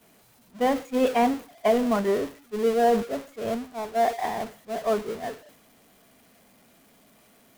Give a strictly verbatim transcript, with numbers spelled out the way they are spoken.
The C and L models delivered the same power as the original.